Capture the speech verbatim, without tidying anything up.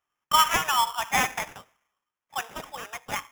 ก็ให้น้องเขาได้แต่คนที่คุยเมื่อกี้